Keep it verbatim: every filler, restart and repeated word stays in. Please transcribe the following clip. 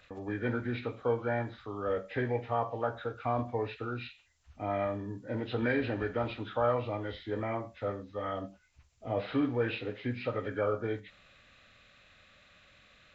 We've introduced a program for uh, tabletop electric composters, um, and it's amazing. We've done some trials on this, the amount of um, uh, food waste that it keeps out of the garbage.